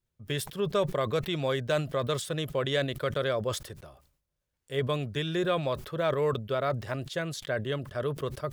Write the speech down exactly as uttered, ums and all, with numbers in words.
ବିସ୍ତୃତ ପ୍ରଗତି ମଇଦାନ ପ୍ରଦର୍ଶନୀ ପଡ଼ିଆ ନିକଟରେ ଅବସ୍ଥିତ ଏବଂ ଦିଲ୍ଲୀର ମଥୁରା ରୋଡ୍ ଦ୍ୱାରା ଧ୍ୟାନଚାନ୍ଦ୍ ଷ୍ଟାଡିୟମ୍ ଠାରୁ ପୃଥକ୍ ।